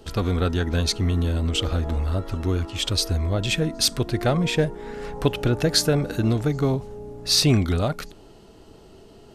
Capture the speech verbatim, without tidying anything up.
W Radia Gdańskim imienia Janusza Hajduna, to było jakiś czas temu, a dzisiaj spotykamy się pod pretekstem nowego singla,